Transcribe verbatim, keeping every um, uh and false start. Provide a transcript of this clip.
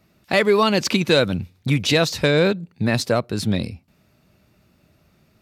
Hey everyone, it's Keith Urban. You just heard Messed Up As Me.